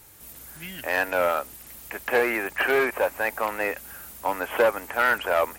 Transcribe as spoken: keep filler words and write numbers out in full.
Yeah. And uh, to tell you the truth, I think on the on the Seven Turns album,